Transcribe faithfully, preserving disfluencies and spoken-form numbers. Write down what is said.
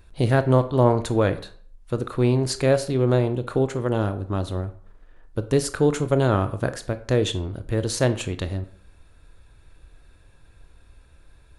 He had not long to wait, for the Queen scarcely remained a quarter of an hour with Mazarin, but this quarter of an hour of expectation appeared a century to him.